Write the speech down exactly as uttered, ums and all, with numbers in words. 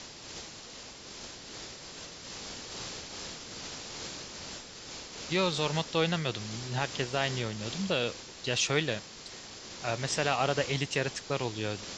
Yo, zor modda oynamıyordum. Herkesle aynı oynuyordum da ya şöyle, e, mesela arada elit yaratıklar oluyor.